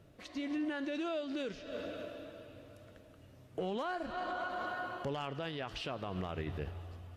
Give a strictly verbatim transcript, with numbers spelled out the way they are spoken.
Dilindən dedi öldür. Onlar, onlardan yaxşı adamlar idi.